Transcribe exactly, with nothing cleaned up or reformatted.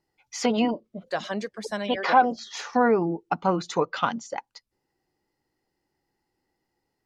So you one hundred percent of your becomes true opposed to a concept.